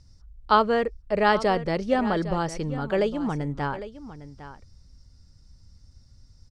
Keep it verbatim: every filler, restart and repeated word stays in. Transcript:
அவர் ராஜா தர்யா மல்பாஸின் மகளையும் மணந்தார்.